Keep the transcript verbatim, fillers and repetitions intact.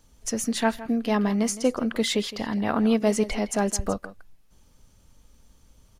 Wissenschaften, Germanistik und Geschichte an der Universität Salzburg.